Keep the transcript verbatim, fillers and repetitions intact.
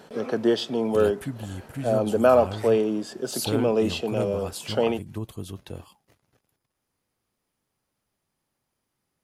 The conditioning work, um, the amount of plays, it's accumulation of training. Avec d'autres auteurs.